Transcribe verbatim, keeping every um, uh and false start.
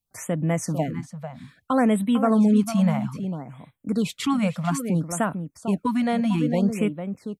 se dnes ven. Ale nezbývalo mu nic jiného. Když člověk vlastní psa, je povinen jej venčit